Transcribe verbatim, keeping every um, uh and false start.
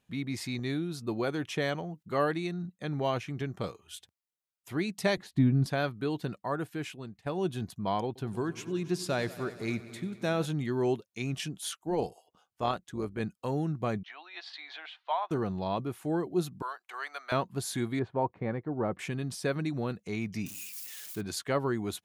B B C News, The Weather Channel, Guardian, and Washington Post. Three tech students have built an artificial intelligence model to virtually decipher a two thousand year old ancient scroll thought to have been owned by Julius Caesar's father-in-law before it was burnt during the Mount Vesuvius volcanic eruption in seventy-one A D. The discovery was